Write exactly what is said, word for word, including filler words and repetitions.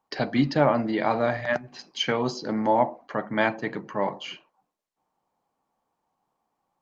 Tabita, on the other hand, chose a more pragmatic approach.